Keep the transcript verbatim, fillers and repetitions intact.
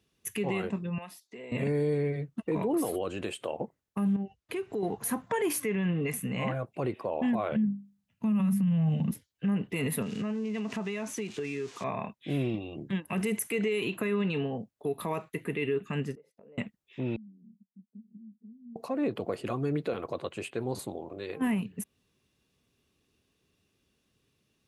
つけではい。食べましえて、ー、え、なんか、どんなお味でした？あの、結構さっぱりしてるんですああ、やね。っぱりか。うんはい。うん。だから、その、なんて言うんでしょう。何にでも食べやすいというか、うん。うん、味付けでいかようにもこう変わってくれる感じでしたね。うん。カレーとかヒラメみたいな形してますもんね。はい。